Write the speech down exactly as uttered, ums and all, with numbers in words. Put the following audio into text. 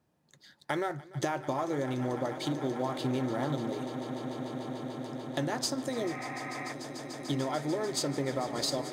I'm not that bothered anymore by people walking in randomly. And that's something, I, you know, I've learned something about myself